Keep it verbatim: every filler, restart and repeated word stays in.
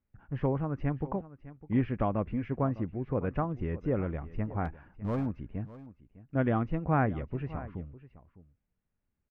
手上的钱不够，于是找到平时关系不错的张姐借了两千块，挪用几天。那两千块也不是小数目。